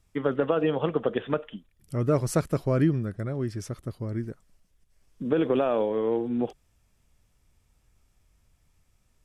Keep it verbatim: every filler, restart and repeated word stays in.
بس د بعد یو خلکو په قسمت کې او دا خو سخت خواري هم نه کنه وایي چې سخت خواري ده بالکل او